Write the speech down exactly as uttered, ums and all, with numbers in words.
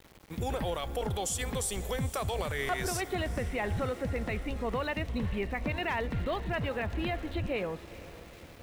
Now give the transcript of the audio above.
Una hora por doscientos cincuenta dólares. Aprovecha el especial, solo sesenta y cinco dólares, limpieza general, dos radiografías y chequeos.